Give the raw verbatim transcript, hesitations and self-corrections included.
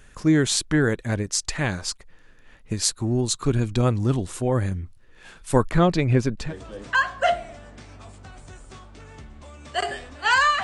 clear spirit at its task, his schools could have done little for him, for counting his attention.